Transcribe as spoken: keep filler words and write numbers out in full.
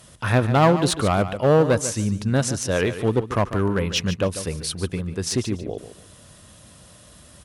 I have now described all that seemed necessary for the proper arrangement of things within the city wall.